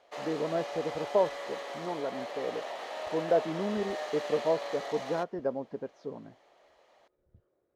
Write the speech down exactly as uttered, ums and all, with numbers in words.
Devono essere proposte, non lamentele, con dati numeri e proposte appoggiate da molte persone.